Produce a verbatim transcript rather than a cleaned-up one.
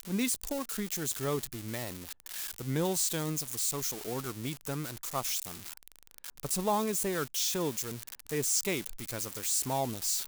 When these poor creatures grow to be men, the millstones of the social order meet them and crush them. But so long as they are children, they escape because of their smallness.